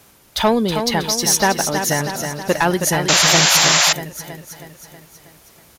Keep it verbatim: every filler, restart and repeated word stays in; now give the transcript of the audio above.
Ptolemy attempts to stab Alexander, but Alexander prevents him.